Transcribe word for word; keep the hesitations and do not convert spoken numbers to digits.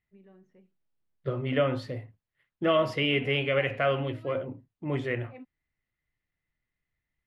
dos mil once. dos mil once. No, sí, tiene que haber estado muy, fue- muy lleno.